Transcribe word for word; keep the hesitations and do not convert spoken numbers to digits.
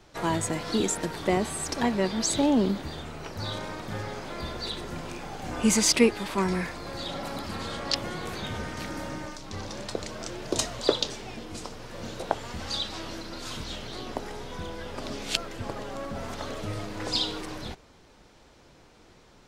Plaza, he is the best I've ever seen. He's a street performer.